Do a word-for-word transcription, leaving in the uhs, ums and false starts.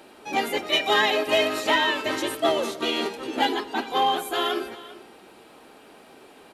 Не запевает девчата частушки, да над покосом